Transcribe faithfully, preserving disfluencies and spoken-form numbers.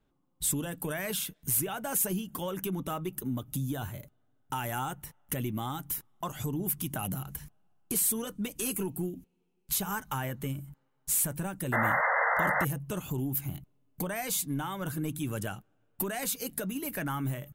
सूरह कुरैश ज्यादा सही कौल के मुताबिक मक्किया है। आयात, कलिमात और हुरूफ की तादाद, इस सूरत में एक रुकू, चार आयतें, सत्रह कलमे और तिहत्तर हुरूफ हैं। कुरैश नाम रखने की वजह, कुरैश एक कबीले का नाम है